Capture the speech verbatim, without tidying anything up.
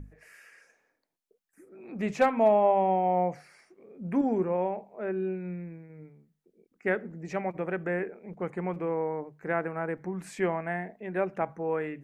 diciamo, duro, ehm, che diciamo dovrebbe in qualche modo creare una repulsione, in realtà poi